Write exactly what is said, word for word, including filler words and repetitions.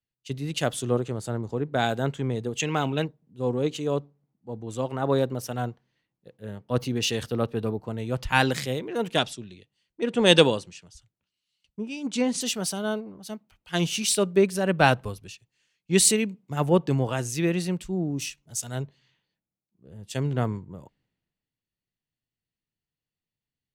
که دیدی کپسولا رو که مثلا میخوری بعدن توی معده، چون معمولا داروهایی که یا با بزاق نباید مثلا قاطی بشه اختلاط پیدا بکنه یا تلخه میرن تو کپسول دیگه، میره تو معده باز میشه. مثلا میگه این جنسش مثلا مثلا پنج شش ساعت بگذره بعد باز بشه. یه سری مواد مغذی بریزیم توش، مثلا چه میدونم